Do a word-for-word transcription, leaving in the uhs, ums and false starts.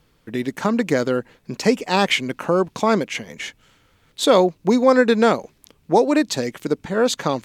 to come together and take action to curb climate change. So we wanted to know, what would it take for the Paris Conference